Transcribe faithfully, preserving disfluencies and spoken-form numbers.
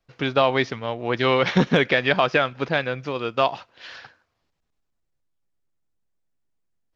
不知道为什么我就感觉好像不太能做得到。